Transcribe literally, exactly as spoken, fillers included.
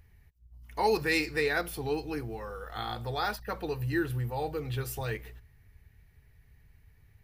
Oh, they they absolutely were. Uh, the last couple of years, we've all been just like